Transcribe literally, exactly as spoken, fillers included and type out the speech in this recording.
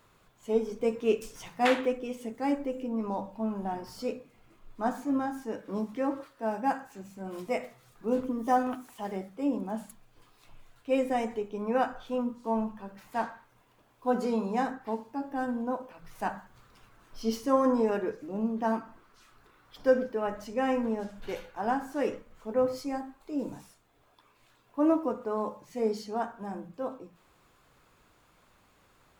政治的、社会的、世界的にも混乱し、ますます二極化が進んで分断されています。経済的には貧困格差、個人や国家間の格差、思想による分断、人々は違いによって争い、殺し合っています。このことを聖書は何と言っていますか。